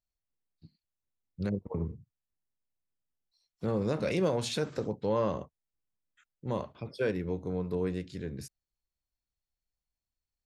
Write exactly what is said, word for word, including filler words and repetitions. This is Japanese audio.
なるほど。なるほど。なんか今おっしゃったことは、まあ、はち割僕も同意できるんです。